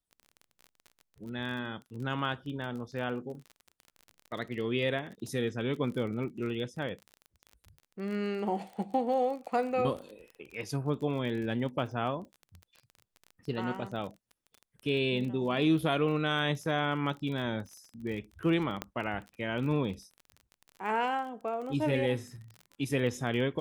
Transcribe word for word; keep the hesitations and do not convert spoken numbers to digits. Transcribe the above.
una, una máquina, no sé, algo, para que yo viera y se le salió el control, ¿no? ¿Lo llegaste a ver? No, ¿cuándo? No, eso fue como el año pasado, sí, el ah. año pasado, que en no. Dubái usaron una de esas máquinas de crema para crear nubes. Ah, wow, no y sabía. Se les, y se les salió el